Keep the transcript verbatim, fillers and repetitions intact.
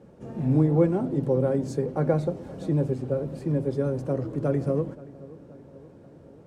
muy buena y podrá irse a casa sin necesidad, sin necesidad de estar hospitalizado.